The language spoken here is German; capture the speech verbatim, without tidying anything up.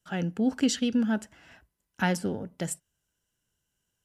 ein Buch geschrieben hat. Also das